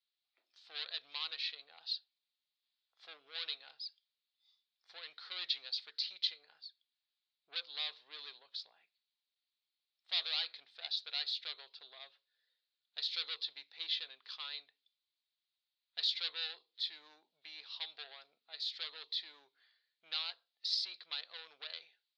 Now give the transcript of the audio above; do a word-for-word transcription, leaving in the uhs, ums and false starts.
for admonishing us, for warning us, for encouraging us, for teaching us what love really looks like. Father, I confess that I struggle to love. I struggle to be patient and kind. I struggle to be humble, and I struggle to not seek my own way,